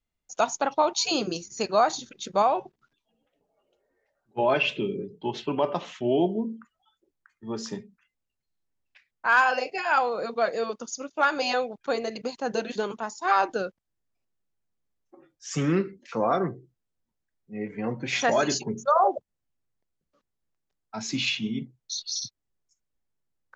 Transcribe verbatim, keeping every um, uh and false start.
Você torce para qual time? Você gosta de futebol? Gosto, eu torço pro Botafogo. E você? Ah, legal. Eu, go- eu torço pro Flamengo. Foi na Libertadores do ano passado? Sim, claro. É evento Você assistiu histórico. o jogo? Assisti.